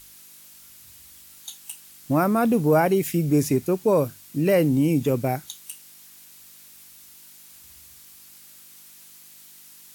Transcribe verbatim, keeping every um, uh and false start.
muhammadu buhari fi gbèsè tó pọ̀ lẹ̀ ní ìjọba.